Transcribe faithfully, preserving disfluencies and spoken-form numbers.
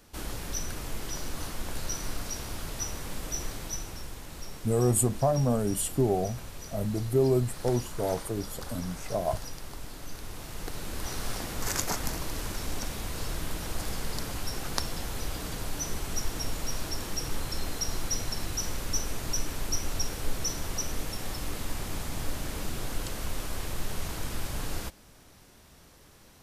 There is a primary school and a village post office and shop.